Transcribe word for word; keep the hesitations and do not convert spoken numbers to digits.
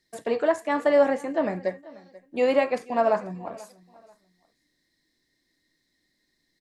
las películas que han salido recientemente, yo diría que es una de las mejores.